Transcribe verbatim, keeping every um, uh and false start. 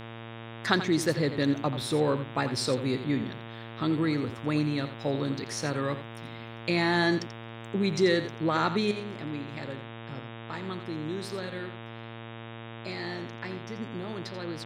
countries that had been absorbed by the Soviet Union, Hungary, Lithuania, Poland, et cetera. And we did lobbying, and we had a, a bi-monthly newsletter. And I didn't know until I was